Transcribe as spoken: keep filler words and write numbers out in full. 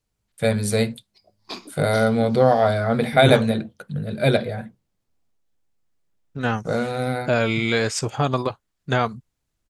فاهم ازاي؟ فموضوع عامل حالة نعم. من ال- من القلق يعني. نعم. ف ال- سبحان الله. نعم.